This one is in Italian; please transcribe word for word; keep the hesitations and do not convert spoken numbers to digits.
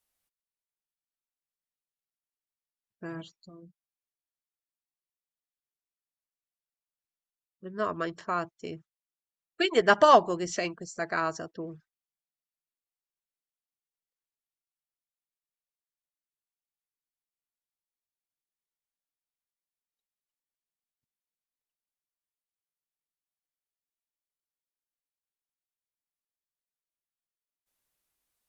certo. No, ma infatti. Quindi è da poco che sei in questa casa tu.